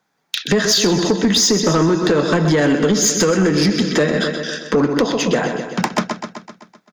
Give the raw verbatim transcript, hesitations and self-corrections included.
Version propulsée par un moteur radial Bristol Jupiter pour le Portugal.